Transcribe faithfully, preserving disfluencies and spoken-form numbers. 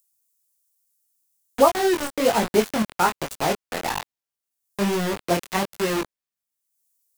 What was the audition process like for that? When you like had to